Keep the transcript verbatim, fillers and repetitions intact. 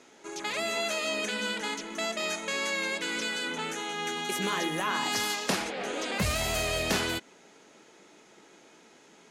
It's my life.